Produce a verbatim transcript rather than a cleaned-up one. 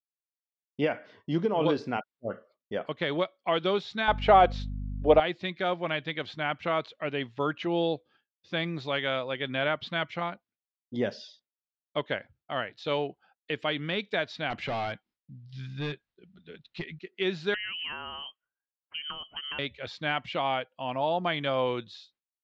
Yeah, you can always what, snapshot. Yeah. Okay. What are those snapshots? What I think of when I think of snapshots, are they virtual things like a like a NetApp snapshot? Yes. Okay. All right. So if I make that snapshot, the, is there make a snapshot on all my nodes